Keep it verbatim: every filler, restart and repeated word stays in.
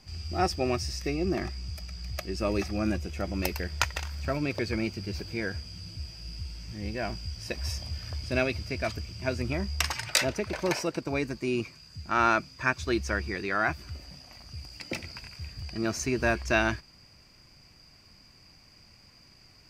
Last one wants to stay in there. There's always one that's a troublemaker. Troublemakers are made to disappear. There you go, six. So now we can take off the housing here. Now take a close look at the way that the uh, patch leads are here, the R F. And you'll see that uh,